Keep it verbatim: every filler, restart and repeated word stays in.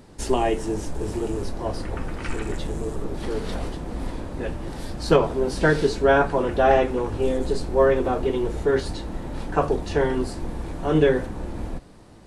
Slides as, as little as possible. It's going to get you a little bit of further out. Good. So I'm going to start this wrap on a diagonal here, just worrying about getting the first couple turns under